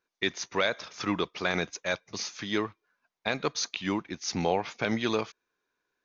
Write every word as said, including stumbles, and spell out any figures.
It spread through the planet's atmosphere and obscured its more familiar